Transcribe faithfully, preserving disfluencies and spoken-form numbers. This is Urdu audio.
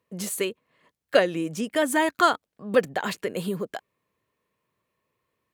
جسے کلیجی کا ذائقہ برداشت نہیں ہوتا۔